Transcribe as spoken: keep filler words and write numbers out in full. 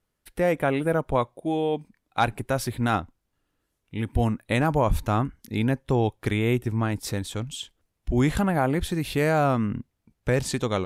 φταίει καλύτερα που ακούω αρκετά συχνά. Λοιπόν, ένα από αυτά είναι το Creative Mind Sessions που είχα ανακαλύψει τυχαία πέρσι το καλοκαίρι.